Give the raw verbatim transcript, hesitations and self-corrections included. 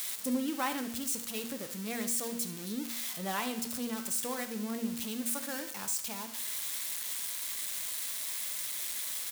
Then will you write on a piece of paper that the mare is sold to me, and that I am to clean out the store every morning in payment for her?" asked Tad.